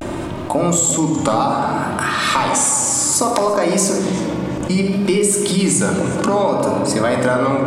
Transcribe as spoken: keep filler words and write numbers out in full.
Consultar Raiz. Só coloca isso e pesquisa. Pronto, você vai entrar no